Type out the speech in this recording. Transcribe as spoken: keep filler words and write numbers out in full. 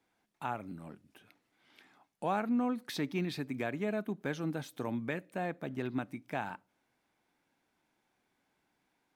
Άρνολντ. Ο Άρνολντ ξεκίνησε την καριέρα του παίζοντας τρομπέτα επαγγελματικά.